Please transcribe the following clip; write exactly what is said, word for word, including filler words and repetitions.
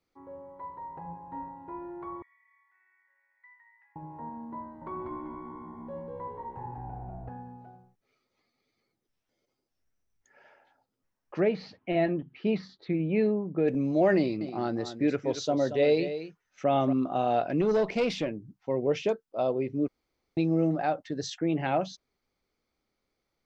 Grace and peace to you. Good morning on this beautiful summer day from uh, a new location for worship. Uh, we've moved the meeting room out to the Screen House.